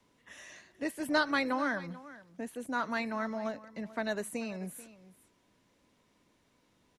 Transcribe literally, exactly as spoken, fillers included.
This is not my norm. This is not my normal in front of the scenes.